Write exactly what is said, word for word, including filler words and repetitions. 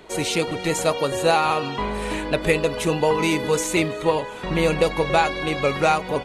Sishie kutesa kwa zamu. Napenda mchumba ulivyo simple. Miondoko back ni barako.